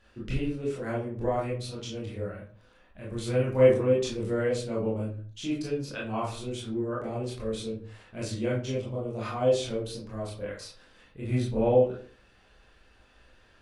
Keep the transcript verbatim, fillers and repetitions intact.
repeatedly for having brought him such an adherent, and presented Waverley to the various noblemen, chieftains, and officers who were about his person as a young gentleman of the highest hopes and prospects, in whose bold